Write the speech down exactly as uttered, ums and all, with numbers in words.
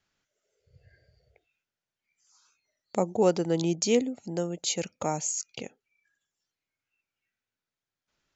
погода на неделю в новочеркасске